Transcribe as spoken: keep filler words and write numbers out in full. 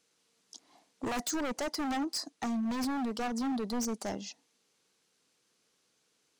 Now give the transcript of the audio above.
La tour est attenante à une maison de gardien de deux étages.